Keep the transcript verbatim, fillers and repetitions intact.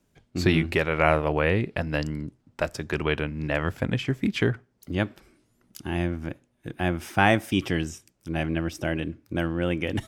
So mm-hmm. you get it out of the way, and then that's a good way to never finish your feature. Yep. I have I have five features that I've never started. They're really good.